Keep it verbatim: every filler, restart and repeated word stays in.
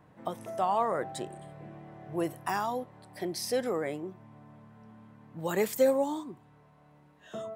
authority without considering, what if they're wrong?